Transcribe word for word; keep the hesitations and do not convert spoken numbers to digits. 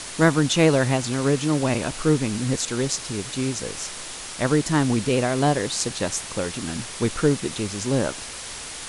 Reverend Taylor has an original way of proving the historicity of Jesus. Every time we date our letters, suggests the clergyman, we prove that Jesus lived.